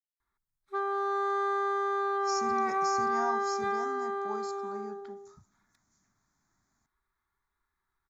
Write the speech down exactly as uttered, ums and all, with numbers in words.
сериал вселенная поиск на ютуб